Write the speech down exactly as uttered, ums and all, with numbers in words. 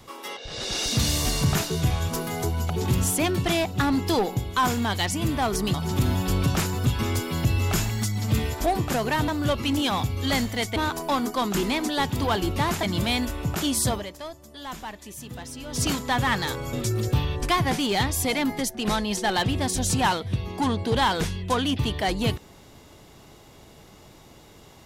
Sempre amb tu, al magazín dels Mio. Un programa amb l'opinió, l'entreteniment on combinem l'actualitat, l'enteniment i, sobretot, la participació ciutadana. Cada dia serem testimonis de la vida social, cultural, política i econòmica